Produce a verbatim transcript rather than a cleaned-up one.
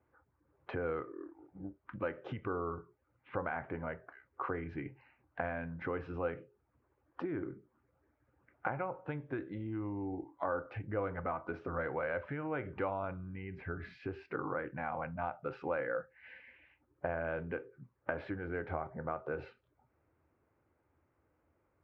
to like keep her from acting like crazy. And Joyce is like, dude, I don't think that you are t- going about this the right way. I feel like Dawn needs her sister right now and not the Slayer. And as soon as they're talking about this,